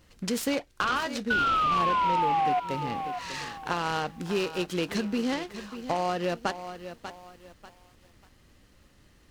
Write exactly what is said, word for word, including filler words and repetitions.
जिसे आज भी भारत में लोग देखते हैं। आ, ये एक लेखक भी हैं और